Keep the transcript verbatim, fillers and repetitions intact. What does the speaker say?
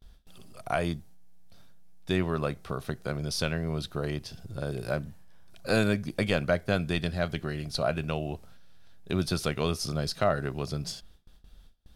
I they were like perfect. I mean, the centering was great. I, I, and again, back then they didn't have the grading, so I didn't know. It was just like, oh, this is a nice card. It wasn't.